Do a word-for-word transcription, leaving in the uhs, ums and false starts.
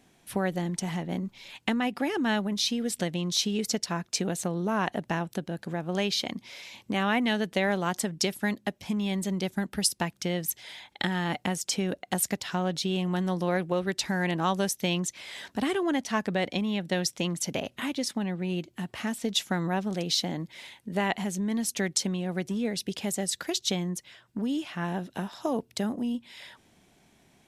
for them to heaven. And my grandma, when she was living, she used to talk to us a lot about the book of Revelation. Now, I know that there are lots of different opinions and different perspectives uh, as to eschatology and when the Lord will return and all those things, but I don't want to talk about any of those things today. I just want to read a passage from Revelation that has ministered to me over the years, because as Christians, we have a hope, don't we?